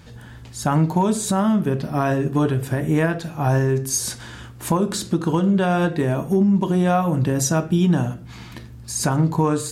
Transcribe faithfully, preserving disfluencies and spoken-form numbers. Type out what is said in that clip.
Sanghos wird, wurde verehrt als Volksbegründer der Umbrier und der Sabiner. Sanghos